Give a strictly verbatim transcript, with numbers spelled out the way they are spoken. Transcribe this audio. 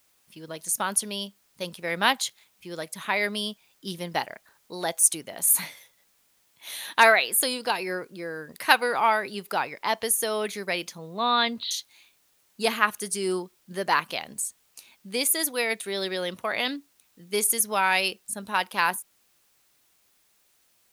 If you would like to sponsor me, thank you very much. If you would like to hire me, even better. Let's do this. All right, so you've got your your cover art, you've got your episodes, you're ready to launch. You have to do the back ends. This is where it's really, really important. This is why some podcasts